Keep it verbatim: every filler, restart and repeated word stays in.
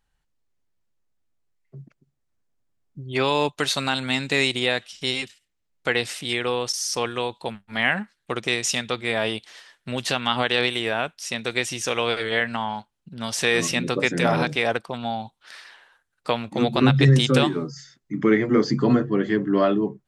Yo personalmente diría que prefiero solo comer porque siento que hay mucha más variabilidad. Siento que si solo beber no, no sé, No, no siento que pasa te vas a nada. quedar como, como, como No, con no tienen apetito. sólidos. Y por ejemplo, si comes, por ejemplo, algo